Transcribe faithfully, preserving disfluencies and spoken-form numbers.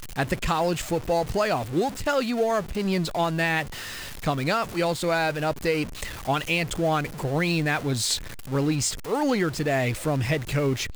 at the college football playoff. We'll tell you our opinions on that coming up. We also have an update on Antoine Green that was released earlier today from head coach